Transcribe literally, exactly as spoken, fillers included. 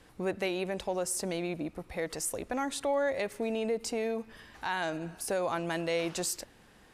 They even told us to maybe be prepared to sleep in our store if we needed to. Um, so on Monday, just